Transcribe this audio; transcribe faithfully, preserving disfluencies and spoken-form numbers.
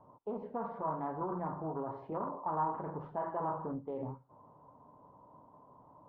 És bessona d'una població a l'altre costat de la frontera.